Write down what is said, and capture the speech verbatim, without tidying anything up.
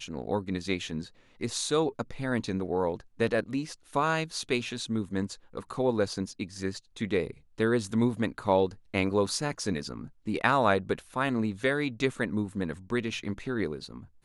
organizations is so apparent in the world that at least five spacious movements of coalescence exist today. There is the movement called Anglo-Saxonism, the allied but finally very different movement of British imperialism.